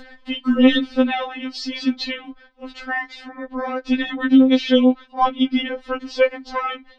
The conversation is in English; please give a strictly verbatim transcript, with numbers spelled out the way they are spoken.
the grand finale of season two of Tracks from Abroad. Today we're doing a show on India for the second time.